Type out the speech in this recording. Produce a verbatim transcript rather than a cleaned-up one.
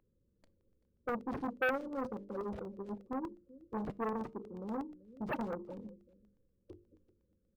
Participó en las batallas de Yaqui, en Sierra Tucumán y Chimaltenango.